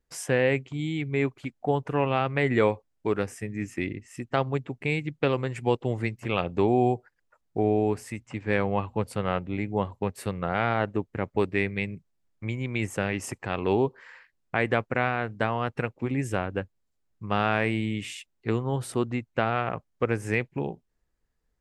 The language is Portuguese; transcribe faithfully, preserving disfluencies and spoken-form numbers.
consegue meio que controlar melhor, por assim dizer. Se está muito quente, pelo menos bota um ventilador, ou se tiver um ar-condicionado, liga um ar-condicionado para poder men- minimizar esse calor. Aí dá para dar uma tranquilizada. Mas eu não sou de estar, por exemplo,